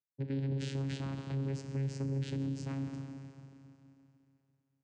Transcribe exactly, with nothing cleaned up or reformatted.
Solution Site.